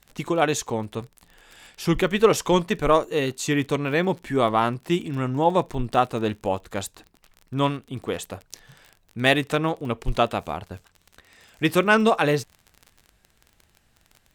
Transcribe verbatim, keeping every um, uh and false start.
particolare sconto. Sul capitolo sconti però eh, ci ritorneremo più avanti in una nuova puntata del podcast, non in questa. Meritano una puntata a parte. Ritornando alle